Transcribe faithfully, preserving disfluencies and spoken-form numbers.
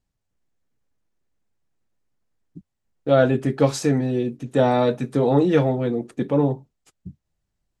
Ouais, elle était corsée, mais t'étais à... t'étais en hire en vrai, donc t'étais pas loin.